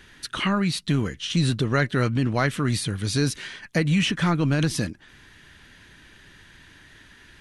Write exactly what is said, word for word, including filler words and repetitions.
Kari Stewart. She's a director of midwifery services at UChicago Medicine.